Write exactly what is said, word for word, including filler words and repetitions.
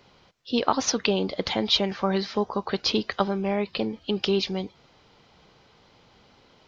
He also gained attention for his vocal critique of American engagement.